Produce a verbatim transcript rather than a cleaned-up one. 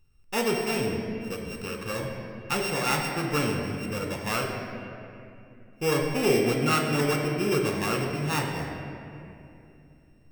All the same, said the Scarecrow, I shall ask for brains instead of a heart. For a fool would not know what to do with a heart if he had one.